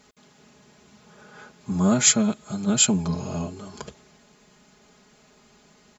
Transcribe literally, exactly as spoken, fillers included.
маша о нашем главном